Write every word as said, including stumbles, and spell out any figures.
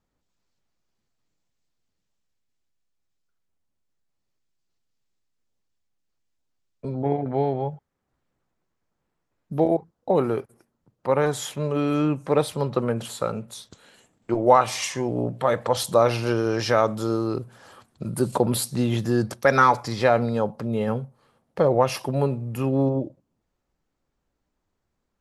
Boa, boa, boa. Boa. Olha, parece-me parece-me um tema interessante. Eu acho, pá, eu posso dar já já de, de como se diz, de, de penalti já a minha opinião. Pá, eu acho que o mundo